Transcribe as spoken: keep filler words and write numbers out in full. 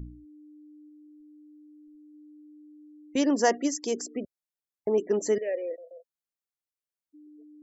Фильм «Записки экспедиционной канцелярии».